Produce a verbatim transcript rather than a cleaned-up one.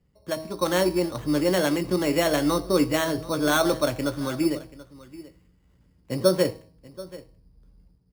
platico con alguien o se me viene a la mente una idea, la anoto y ya después la hablo para que no se me olvide. Entonces, entonces,